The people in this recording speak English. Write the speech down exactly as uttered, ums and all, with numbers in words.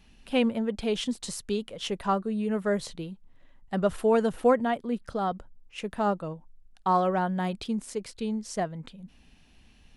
came invitations to speak at Chicago University and before the Fortnightly Club, Chicago, all around nineteen sixteen seventeen.